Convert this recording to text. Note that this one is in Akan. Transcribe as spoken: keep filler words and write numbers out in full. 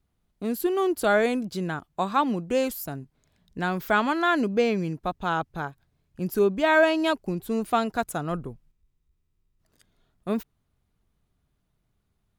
Nsu no ntɔre gyina ɔha mu Dawson na mframa no ano bɛnwen papaapa enti obiara nya kuntu mfa nkata no do.